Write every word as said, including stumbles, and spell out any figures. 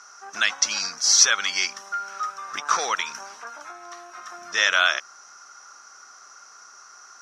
nineteen seventy-eight recording that I